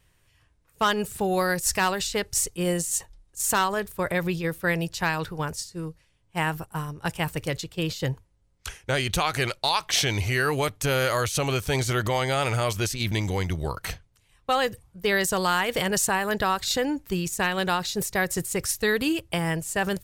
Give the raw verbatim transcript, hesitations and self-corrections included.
fund for scholarships is solid for every year for any child who wants to have um, a Catholic education. Now, you talk an auction here. What uh, are some of the things that are going on, and how's this evening going to work? Well, it, there is a live and a silent auction. The silent auction starts at six thirty, and seven